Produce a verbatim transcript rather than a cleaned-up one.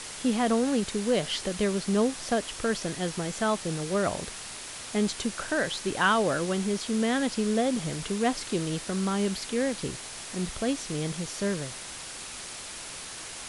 He had only to wish that there was no such person as myself in the world, and to curse the hour when his humanity led him to rescue me from my obscurity, and place me in his service.